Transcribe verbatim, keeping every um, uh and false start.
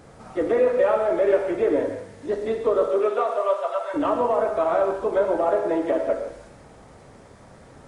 कि मेरे ख्याल में मेरे अकीदे में जिस चीज को रसूलुल्लाह सल्लल्लाहु अलैहि वसल्लम ने नामुबारक कहा है उसको मैं मुबारक नहीं कह सकता।